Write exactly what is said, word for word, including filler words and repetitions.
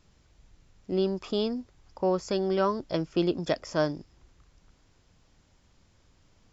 Lim Pin Koh Seng Leong and Philip Jackson